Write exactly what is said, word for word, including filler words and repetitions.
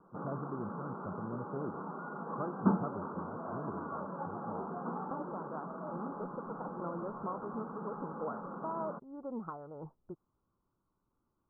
The Casualty Insurance Company and affiliates. Price and coverage match limited by state law. Hi, Sandra. I'm just the professional your small business was looking for, but you didn't hire me.